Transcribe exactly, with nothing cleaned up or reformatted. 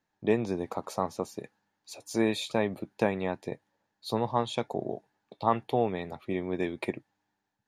レンズで拡散させ、撮影したい物体に当て、その反射光を半透明なフィルムで受ける。